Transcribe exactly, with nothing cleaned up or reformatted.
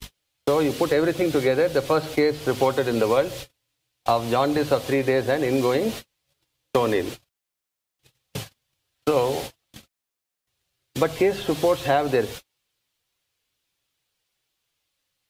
So you put everything together, the first case reported in the world of jaundice of three days and ingoing stone in. So, but case reports have their